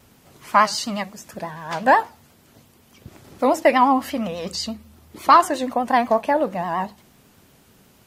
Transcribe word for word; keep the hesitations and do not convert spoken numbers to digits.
faixinha costurada. Vamos pegar um alfinete, fácil de encontrar em qualquer lugar.